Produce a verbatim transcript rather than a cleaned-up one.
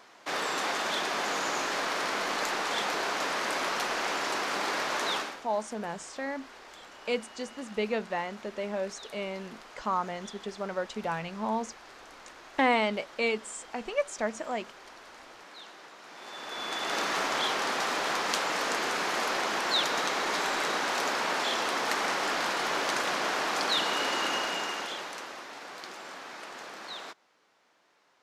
Fall semester. It's just this big event that they host in Commons, which is one of our two dining halls. And it's, I think it starts at like